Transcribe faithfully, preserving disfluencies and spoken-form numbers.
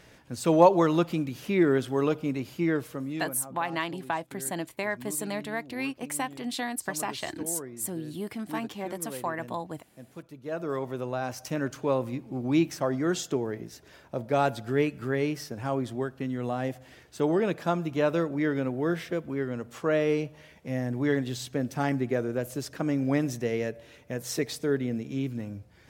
And so what we're looking to hear is we're looking to hear from you. That's why ninety-five percent of therapists in their directory accept insurance for sessions. So you can find care that's affordable with. And put together over the last ten or twelve weeks are your stories of God's great grace and how He's worked in your life. So we're going to come together. We are going to worship. We are going to pray. And we are going to just spend time together. That's this coming Wednesday at, at six thirty in the evening.